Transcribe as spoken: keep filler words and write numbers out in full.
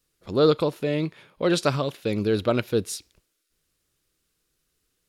political thing or just a health thing, there's benefits